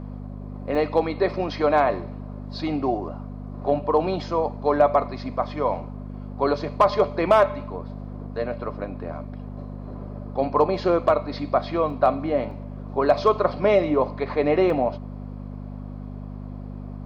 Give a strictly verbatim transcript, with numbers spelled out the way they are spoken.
En el comité funcional, sin duda, compromiso con la participación, con los espacios temáticos de nuestro Frente Amplio. Compromiso de participación también con los otros medios que generemos